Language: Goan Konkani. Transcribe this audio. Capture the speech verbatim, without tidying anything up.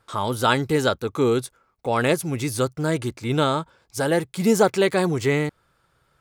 हांव जाण्टें जातकच कोणेंच म्हजी जतनाय घेतली ना जाल्यार कितें जातलें काय म्हजें?